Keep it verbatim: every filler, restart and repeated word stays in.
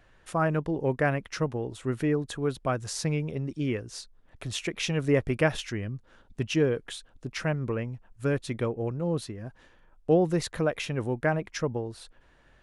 Definable organic troubles revealed to us by the singing in the ears, constriction of the epigastrium, the jerks, the trembling, vertigo or nausea, all this collection of organic troubles